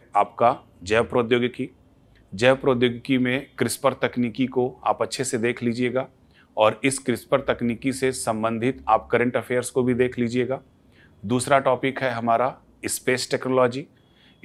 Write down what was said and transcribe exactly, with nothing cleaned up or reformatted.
आपका जैव प्रौद्योगिकी। जैव प्रौद्योगिकी में क्रिस्पर तकनीकी को आप अच्छे से देख लीजिएगा और इस क्रिस्पर तकनीकी से संबंधित आप करंट अफेयर्स को भी देख लीजिएगा। दूसरा टॉपिक है हमारा स्पेस टेक्नोलॉजी।